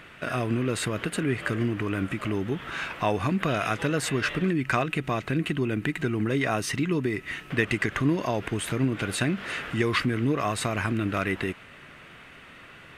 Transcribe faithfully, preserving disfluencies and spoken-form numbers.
او نولس سوه اته څلوېښت کلونو د اولمپیک لوبو او هم په اتلس سوه شپږ نوي کال کې په اتن کې د اولمپیک د لومړۍ عصري لوبې د ټیکټونو او پوسټرونو ترڅنګ یو شمېر نور آثار هم نندارې ته